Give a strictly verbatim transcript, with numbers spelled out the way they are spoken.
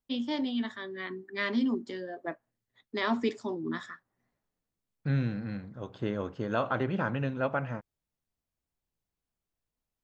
มีแค่นี้แหละค่ะงานงานที่หนูเจอแบบในออฟฟิศของหนูนะคะอืมอืมโอเคโอเคแล้วอ่ะเดี๋ยวพี่ถามนิดนึงแล้วปัญหา